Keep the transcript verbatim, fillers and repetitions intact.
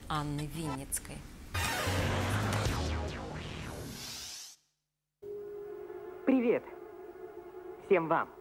Анны Винницкой. Привет всем вам.